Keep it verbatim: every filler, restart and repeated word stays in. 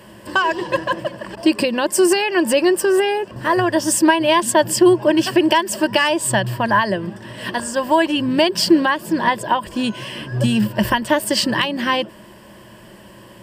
Die Kinder zu sehen und singen zu sehen. Hallo, das ist mein erster Zug und ich bin ganz begeistert von allem. Also sowohl die Menschenmassen als auch die, die fantastischen Einheiten.